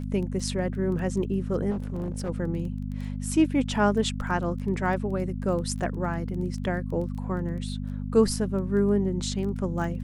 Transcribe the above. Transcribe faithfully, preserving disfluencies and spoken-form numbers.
think this red room has an evil influence over me. See if your childish prattle can drive away the ghosts that ride in these dark old corners, ghosts of a ruined and shameful life.